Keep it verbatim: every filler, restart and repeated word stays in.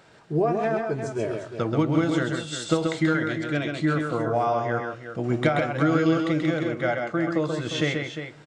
What happens there? The Wood Wizard's still curing. It's going to cure for a while here, but we've got it really looking good. We've got it pretty close to the shape.